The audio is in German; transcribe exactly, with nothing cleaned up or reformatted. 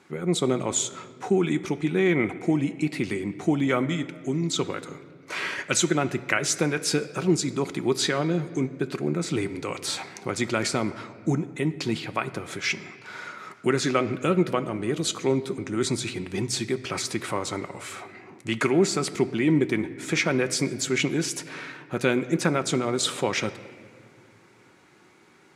werden, sondern aus Polypropylen, Polyethylen, Polyamid und so weiter. Als sogenannte Geisternetze irren sie durch die Ozeane und bedrohen das Leben dort, weil sie gleichsam unendlich weiterfischen. Oder sie landen irgendwann am Meeresgrund und lösen sich in winzige Plastikfasern auf. Wie groß das Problem mit den Fischernetzen inzwischen ist, hat ein internationales Forscher